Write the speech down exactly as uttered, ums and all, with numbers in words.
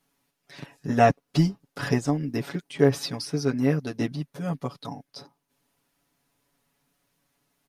La Py présente des fluctuations saisonnières de débit peu importantes.